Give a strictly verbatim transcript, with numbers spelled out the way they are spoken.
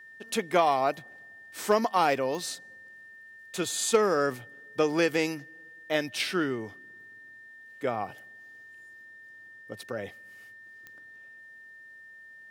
to God from idols to serve the living and true God. Let's pray.